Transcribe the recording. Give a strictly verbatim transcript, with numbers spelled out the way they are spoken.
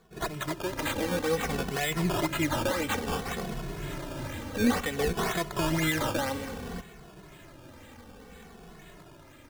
Computer is onderdeel van het Leidens Begripsbouwingsplatform. Uw talentschap komen hier samen.